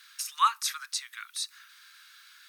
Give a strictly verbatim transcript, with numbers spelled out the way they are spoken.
Slots for the two goats.